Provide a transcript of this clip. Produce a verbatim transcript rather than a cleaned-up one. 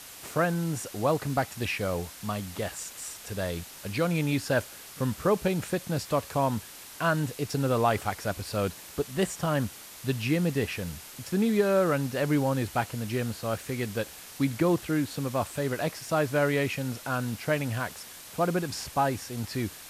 Friends, welcome back to the show. My guests today are Johnny and Youssef from propane fitness dot com, and it's another Life Hacks episode, but this time the gym edition. It's the new year and everyone is back in the gym, so I figured that we'd go through some of our favourite exercise variations and training hacks, quite a bit of spice into